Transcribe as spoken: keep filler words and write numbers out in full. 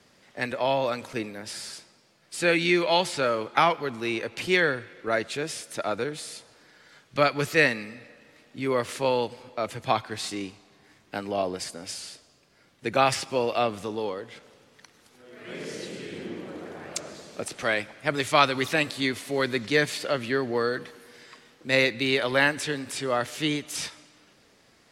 and all uncleanness. So you also outwardly appear righteous to others, but within you are full of hypocrisy and lawlessness. The gospel of the Lord. Praise to you, Lord Christ. Let's pray. Heavenly Father, we thank you for the gift of your word. May it be a lantern to our feet